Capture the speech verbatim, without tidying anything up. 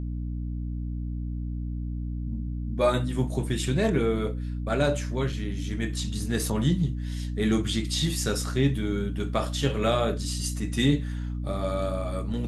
Bah, niveau professionnel, euh, bah là, tu vois, j'ai, j'ai mes petits business en ligne et l'objectif, ça serait de, de partir là d'ici cet été, euh,